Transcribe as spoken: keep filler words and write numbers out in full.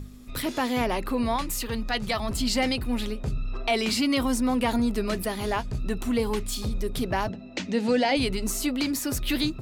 Préparée à la commande sur une pâte garantie jamais congelée. Elle est généreusement garnie de mozzarella, de poulet rôti, de kebab, de volaille et d'une sublime sauce curry.